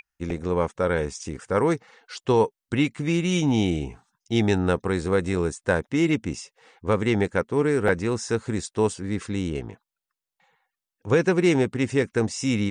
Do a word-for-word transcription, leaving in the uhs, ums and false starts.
или глава вторая, стих второй, что при Квиринии именно производилась та перепись, во время которой родился Христос в Вифлееме. В это время префектом Сирии